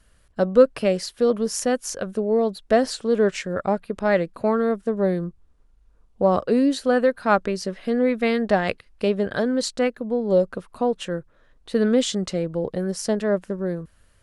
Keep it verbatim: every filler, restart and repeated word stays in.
A bookcase filled with sets of the world's best literature occupied a corner of the room, while ooze leather copies of Henry Van Dyke gave an unmistakable look of culture to the mission table in the center of the room.